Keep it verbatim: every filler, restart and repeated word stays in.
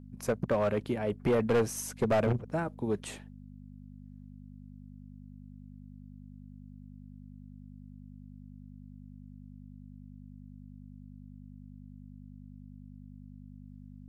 Concept और है कि आईपी एड्रेस के बारे में पता है आपको कुछ?